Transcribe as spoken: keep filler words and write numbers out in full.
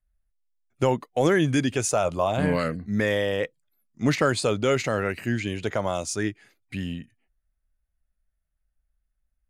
Donc, on a une idée de ce que ça a de l'air, ouais. mais moi, je suis un soldat, je suis un recrue, je viens juste de commencer, puis